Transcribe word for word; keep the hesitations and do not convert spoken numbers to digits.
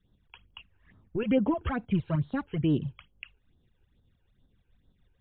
We dey go practice on Saturday.